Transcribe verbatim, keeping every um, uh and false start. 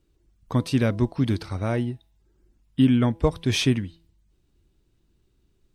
Quand il a beaucoup de travail, il l'emporte chez lui.